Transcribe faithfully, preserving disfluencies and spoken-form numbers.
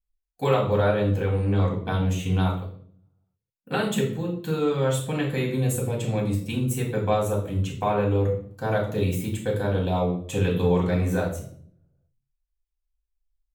Colaborare între Uniunea Europeană și NATO. La început, aș spune că e bine să facem o distinție pe baza principalelor caracteristici pe care le au cele două organizații.